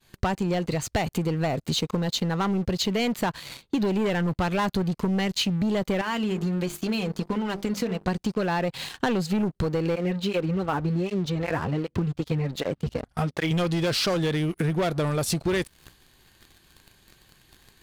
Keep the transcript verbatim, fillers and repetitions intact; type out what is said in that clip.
Gli altri aspetti del vertice. Come accennavamo in precedenza, i due leader hanno parlato di commerci bilaterali e di investimenti, con un'attenzione particolare allo sviluppo delle energie rinnovabili e in generale alle politiche energetiche. Altri nodi da sciogliere riguardano la sicurezza